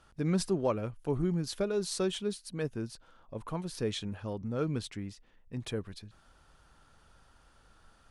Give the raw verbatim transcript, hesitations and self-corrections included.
than Mister Waller, for whom his fellow socialists' methods of conversation held no mysteries interpreted.